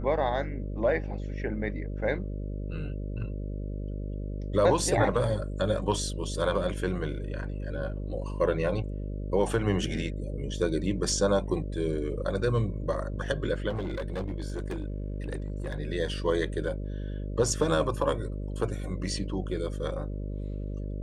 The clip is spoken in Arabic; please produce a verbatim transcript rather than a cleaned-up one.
عباره عن لايف على السوشيال ميديا، فاهم؟ مم. مم. لا بس بص انا يعني بقى انا بص بص انا بقى الفيلم اللي يعني انا مؤخرا يعني هو فيلم مش جديد، يعني مش ده جديد، بس انا كنت انا دايما ب- بحب الافلام الاجنبي بالذات ال- القديم، يعني اللي هي شويه كده. بس فانا بتفرج فاتح ام بي سي اتنين كده، ف